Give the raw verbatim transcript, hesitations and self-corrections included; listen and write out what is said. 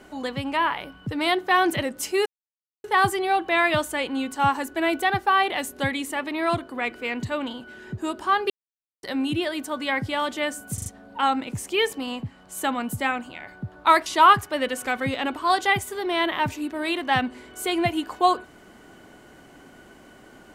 living guy. The man found at a two thousand year old burial site in Utah has been identified as thirty-seven year old Greg Fantoni, who upon being immediately told the archaeologists, um, excuse me, someone's down here. Ark shocked by the discovery and apologized to the man after he berated them, saying that he, quote,